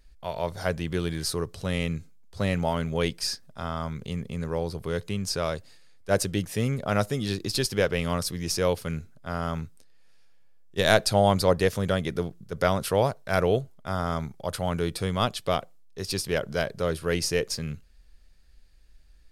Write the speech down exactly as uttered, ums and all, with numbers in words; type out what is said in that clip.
I've had the ability to sort of plan plan my own weeks um, in, in the roles I've worked in. So that's a big thing. And I think it's just about being honest with yourself. And, um, yeah, at times I definitely don't get the, the balance right at all. Um, I try and do too much, but it's just about that those resets and